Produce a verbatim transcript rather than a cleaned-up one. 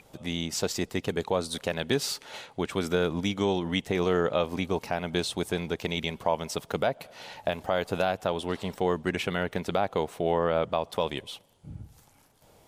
the Société Québécoise du Cannabis, which was the legal retailer of legal cannabis within the Canadian province of Quebec. And prior to that, I was working for British American Tobacco for uh, about twelve years.